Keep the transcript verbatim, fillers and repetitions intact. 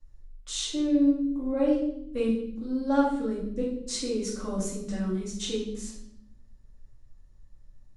Two great big, lovely big tears coursing down his cheeks.